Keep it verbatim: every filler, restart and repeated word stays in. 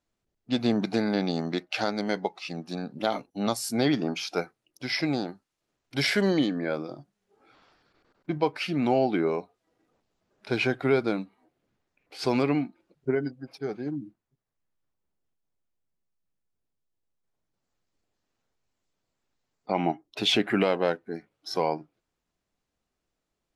Gideyim bir dinleneyim, bir kendime bakayım, din ya nasıl ne bileyim işte. Düşüneyim. Düşünmeyeyim ya da. Bir bakayım ne oluyor. Teşekkür ederim. Sanırım süremiz bitiyor değil mi? Tamam. Teşekkürler Berk Bey. Sağ olun.